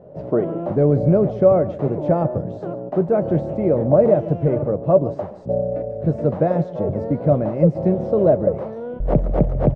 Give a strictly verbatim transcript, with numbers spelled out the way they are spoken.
Free. There was no charge for the choppers, but Doctor Steele might have to pay for a publicist, because Sebastian has become an instant celebrity.